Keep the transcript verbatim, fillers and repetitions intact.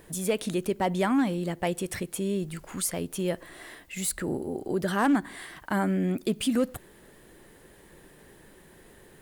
Il disait qu'il n'était pas bien et il n'a pas été traité et du coup ça a été jusqu'au au drame. Euh, et puis l'autre